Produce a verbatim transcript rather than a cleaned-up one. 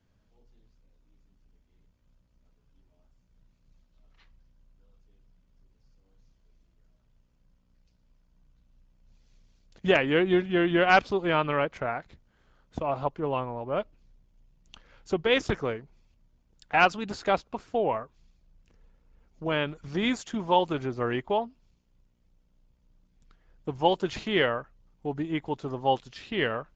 voltage that leads into the gate of the P MOS uh, relative to the source for the. Uh... Yeah, you're you're you're you're absolutely on the right track. So I'll help you along a little bit. So basically, as we discussed before, when these two voltages are equal, the voltage here will be equal to the voltage here,